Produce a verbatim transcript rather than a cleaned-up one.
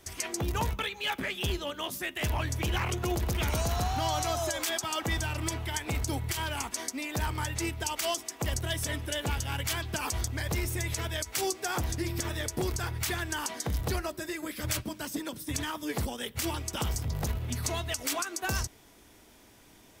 Que mi nombre y mi apellido no se te va a olvidar nunca. No, no se me va a olvidar nunca ni tu cara, ni la maldita voz que traes entre la garganta. Me dice hija de puta, hija de puta, llana. Yo no te digo hija de puta, sino obstinado, hijo de cuantas. Hijo de Wanda.